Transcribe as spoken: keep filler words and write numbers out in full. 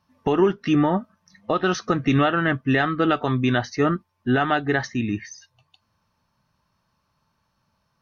Por último, otros continuaron empleando la combinación Lama gracilis.